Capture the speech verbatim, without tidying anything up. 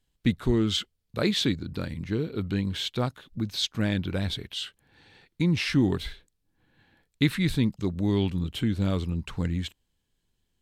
because they see the danger of being stuck with stranded assets. In short, if you think the world in the two thousand twenties